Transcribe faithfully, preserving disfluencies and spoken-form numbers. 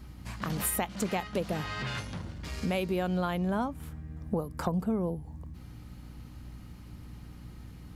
and set to get bigger. Maybe online love will conquer all.